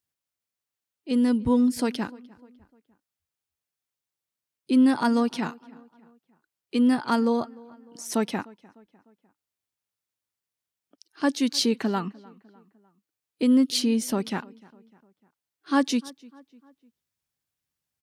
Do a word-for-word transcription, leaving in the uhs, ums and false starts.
Ina bung soka. Ina aloka. Ina alo soka. Haju chi kalang. Ina chi soka. Haju